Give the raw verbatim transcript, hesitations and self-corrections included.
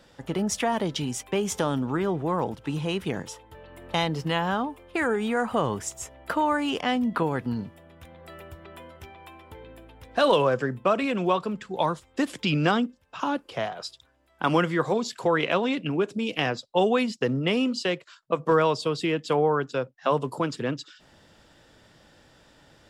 marketing strategies based on real-world behaviors. And now, here are your hosts, Corey and Gordon. Hello, everybody, and welcome to our fifty-ninth podcast. I'm one of your hosts, Corey Elliott, and with me, as always, the namesake of Burrell Associates, or it's a hell of a coincidence,